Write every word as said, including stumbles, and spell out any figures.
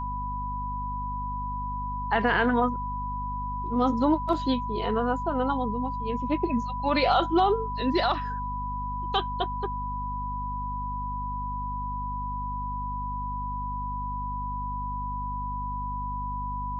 انا انا مص- مصدومه فيكي، انا حاسه ان انا مصدومه فيكي، انت فكرك ذكوري اصلا. انت اه